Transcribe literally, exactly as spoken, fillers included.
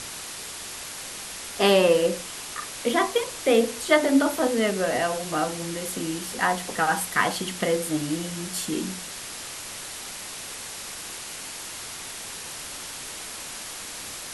É, eu já tentei. Tu já tentou fazer é, algum, algum desses, ah, tipo aquelas caixas de presente?